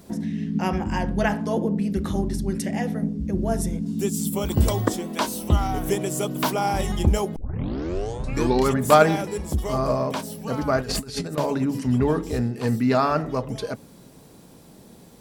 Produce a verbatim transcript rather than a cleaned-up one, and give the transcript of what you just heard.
Um, I, what I thought would be the coldest winter ever, it wasn't. This is for the culture, that's right. Inventors of the fly, and you know. Hello, everybody. Uh, everybody that's listening, all of you from Newark and, and beyond, welcome to episode